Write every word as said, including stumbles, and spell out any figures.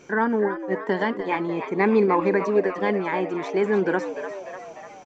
ران وتغني، يعني تنمي الموهبة دي وتغني عادي، مش لازم دراسة.